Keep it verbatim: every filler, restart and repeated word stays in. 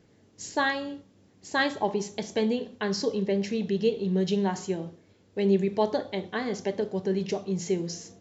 Sign, signs of its expanding unsold inventory began emerging last year, when it reported an unexpected quarterly drop in sales.